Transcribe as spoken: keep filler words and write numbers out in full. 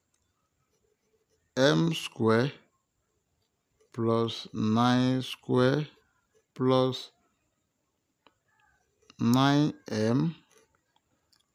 m square plus nine square plus nine m